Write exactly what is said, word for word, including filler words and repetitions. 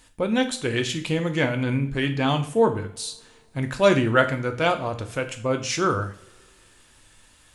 But next day she came again and paid down four bits, and Clytie reckoned that that ought to fetch Bud sure.